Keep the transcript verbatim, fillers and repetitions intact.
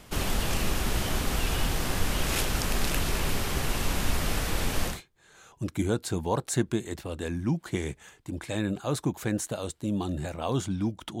Und gehört zur Wortsippe etwa der Luke, dem kleinen Ausguckfenster, aus dem man herauslugt